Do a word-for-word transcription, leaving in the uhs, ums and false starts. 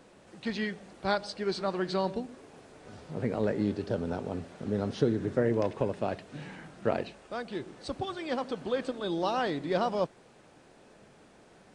Could you perhaps give us another example? I think I'll let you determine that one. I mean, I'm sure you'll be very well qualified. Right. Thank you. Supposing you have to blatantly lie, do you have a...